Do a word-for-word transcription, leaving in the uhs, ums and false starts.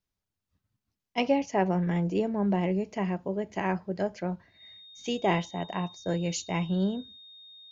اگر توانمندیمان برای تحقق تعهدات را سی درصد افزایش دهیم